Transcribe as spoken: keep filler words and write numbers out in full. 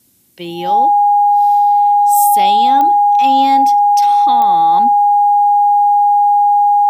Bill, Sam and Tom